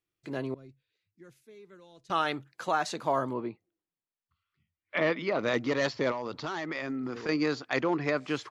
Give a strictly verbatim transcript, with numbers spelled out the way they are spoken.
in any way, your favorite all-time classic horror movie? And yeah, I get asked that all the time. And the thing is, I don't have just